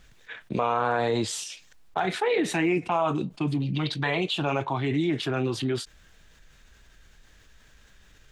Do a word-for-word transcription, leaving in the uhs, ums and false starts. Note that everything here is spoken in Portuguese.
Mas aí foi isso. Aí tá tudo muito bem, tirando a correria, tirando os meus